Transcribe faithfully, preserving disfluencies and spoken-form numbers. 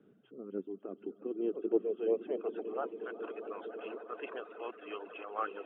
rezultatów. Zgodnie z zobowiązającymi procedurami dyrektor Biedronski natychmiast podjął działania